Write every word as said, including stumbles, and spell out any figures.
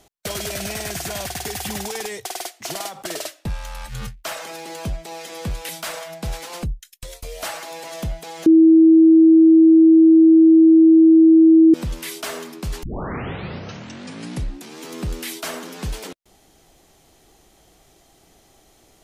Throw your hands up if you with it. Drop it.